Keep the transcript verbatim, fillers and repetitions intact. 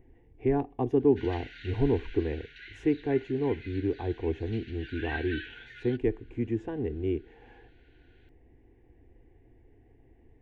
ヘア・オブ・ザ・ドッグは日本を含め世界中のビール愛好者に人気があり、せんきゅうひゃくきゅうじゅうさんねんに